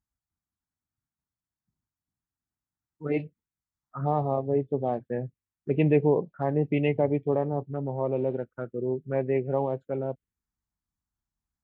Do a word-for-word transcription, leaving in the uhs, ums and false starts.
वो एक, हाँ हाँ वही तो बात है। लेकिन देखो खाने पीने का भी थोड़ा ना अपना माहौल अलग रखा करो, मैं देख रहा हूँ आजकल आप।